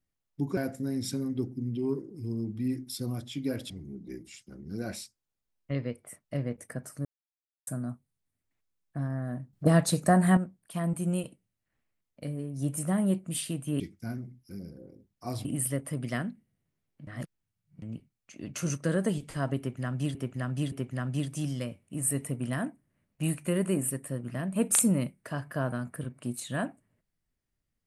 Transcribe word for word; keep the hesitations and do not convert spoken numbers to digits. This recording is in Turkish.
Bu hayatına insanın dokunduğu e, bir sanatçı gerçekten diye düşünüyorum. Ne dersin? Evet, evet katılıyorum sana. Ee, Gerçekten hem kendini e, yediden yetmiş yediye Gerçekten e, az izletebilen, yani ç- çocuklara da hitap edebilen, bir edebilen, bir edebilen, bir dille izletebilen, büyüklere de izletebilen, hepsini kahkahadan kırıp geçiren